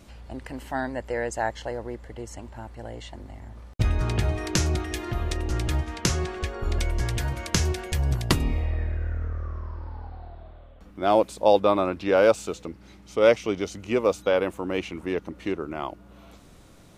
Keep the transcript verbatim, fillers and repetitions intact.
and confirm that there is actually a reproducing population there. Now it's all done on a G I S system, so they actually just give us that information via computer now.